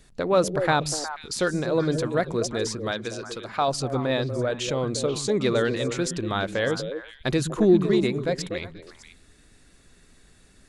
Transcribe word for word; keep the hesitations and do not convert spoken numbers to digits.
There was perhaps a certain element of recklessness in my visit to the house of a man who had shown so singular an interest in my affairs, and his cool greeting vexed me.